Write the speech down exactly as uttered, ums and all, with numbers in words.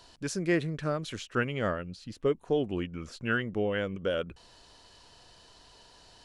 Disengaging Tom's restraining arms, he spoke coldly to the sneering boy on the bed.